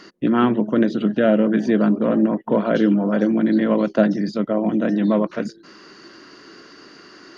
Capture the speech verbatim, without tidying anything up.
impamvu kuboneza urubyaro bizibandwaho ni uko hari umubare munini w'abatangira izo gahunda nyuma bakazi